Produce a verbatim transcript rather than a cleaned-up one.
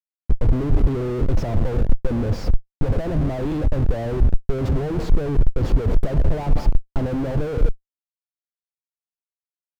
Immediately example in this. Within a mile of day, there is one school which with flood collapse and another